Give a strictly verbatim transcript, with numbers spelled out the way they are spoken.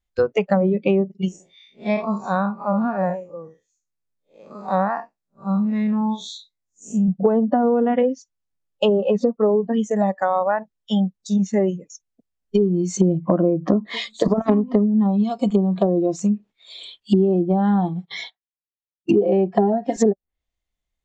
de cabello que yo utilizo. Vamos a, vamos a ver algo. A más o menos cincuenta dólares eh, esos productos y se les acababan en quince días. Sí, sí, es correcto. Yo por lo menos tengo una hija que tiene el cabello así y ella, eh, cada vez que se le